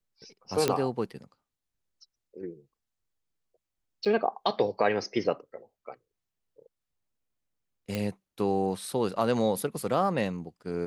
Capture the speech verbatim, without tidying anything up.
場所で覚えてるのか。うん。ちなみになんか、あと他あります？ピザとかの他に。えーっと、そうです。あ、でも、それこそラーメン僕、